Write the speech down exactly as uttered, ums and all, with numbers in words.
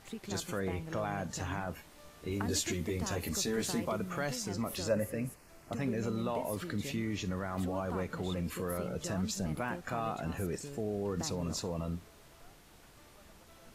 Just very glad to have the industry being taken seriously by the press as much as anything. I think there's a lot of confusion around why we're calling for a ten percent V A T cut and who it's for and so on and so on. And